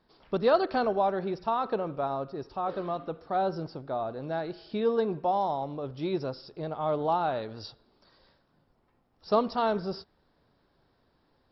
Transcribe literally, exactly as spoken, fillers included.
But the other kind of water he's talking about is talking about the presence of God and that healing balm of Jesus in our lives. Sometimes this